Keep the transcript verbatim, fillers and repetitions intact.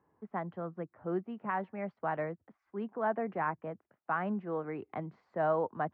essentials like cozy cashmere sweaters, sleek leather jackets, fine jewelry, and so much